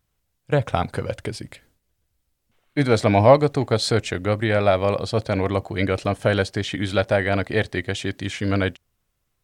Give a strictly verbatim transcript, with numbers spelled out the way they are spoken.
Reklám következik. Üdvözlöm a hallgatókat, Szörcsök Gabriellával, az Atenor lakóingatlan fejlesztési üzletágának értékesítési menedzser